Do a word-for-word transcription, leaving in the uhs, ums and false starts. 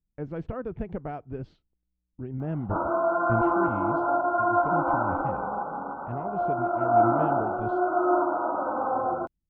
as I started to think about this remember and trees, it was going through my head. And all of a sudden, I remembered this